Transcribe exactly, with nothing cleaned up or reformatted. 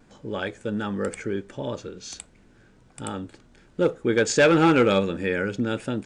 like the number of true pauses. And look, we've got seven hundred of them here. Isn't that fantastic?